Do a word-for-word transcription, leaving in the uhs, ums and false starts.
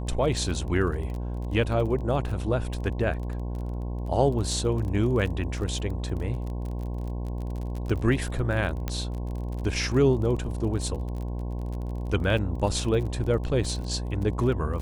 twice as weary, yet I would not have left the deck. All was so new and interesting to me. The brief commands, the shrill note of the whistle, the men bustling to their places in the glimmer of